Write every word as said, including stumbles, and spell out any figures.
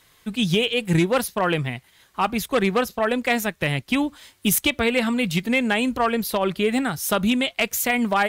क्योंकि ये एक रिवर्स प्रॉब्लम है, आप इसको रिवर्स प्रॉब्लम कह सकते हैं। क्यों? इसके पहले हमने जितने नाइन प्रॉब्लम सॉल्व किए थे ना, सभी में एक्स एंड वाई